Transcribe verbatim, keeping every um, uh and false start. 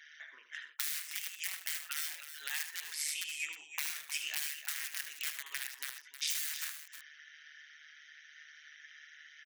Last name C U R T I. I gotta give him last name.